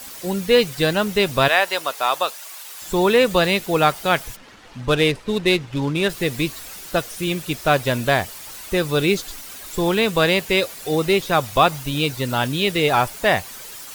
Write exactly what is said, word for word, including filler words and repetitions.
उं'दे जनम दे ब'रै दे मताबक सोह्‌लें ब'रें कोला घट्ट बरेसू दे जूनियर्स दे बिच्च तकसीम कीता जंदा ऐ ते वरिश्ठ सोह्‌लें ब'रें ते ओह्दे शा बद्ध दियें जनानियें दे आस्तै